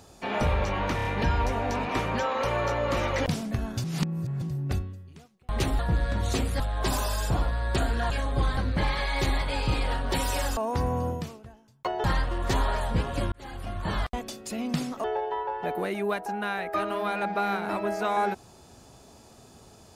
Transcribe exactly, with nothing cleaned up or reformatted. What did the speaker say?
Like where you at tonight? Got no alibi. I was all